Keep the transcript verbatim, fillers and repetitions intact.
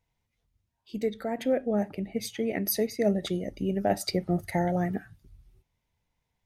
He did graduate work in history and sociology at the University of North Carolina.